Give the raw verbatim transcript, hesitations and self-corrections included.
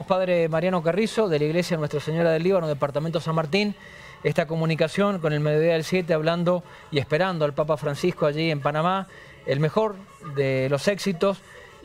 Padre Mariano Carrizo, de la Iglesia Nuestra Señora del Líbano, Departamento San Martín, esta comunicación con el mediodía del siete, hablando y esperando al Papa Francisco allí en Panamá, el mejor de los éxitos